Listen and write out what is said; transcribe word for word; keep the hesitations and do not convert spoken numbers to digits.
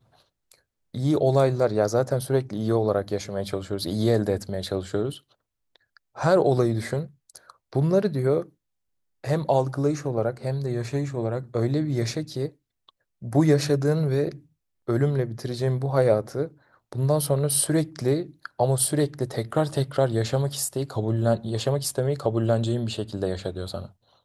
İyi olaylar ya, zaten sürekli iyi olarak yaşamaya çalışıyoruz. İyi elde etmeye çalışıyoruz. Her olayı düşün. Bunları diyor hem algılayış olarak hem de yaşayış olarak öyle bir yaşa ki bu yaşadığın ve ölümle bitireceğin bu hayatı bundan sonra sürekli ama sürekli tekrar tekrar yaşamak isteği kabullen yaşamak istemeyi kabulleneceğin bir şekilde yaşa diyor sana.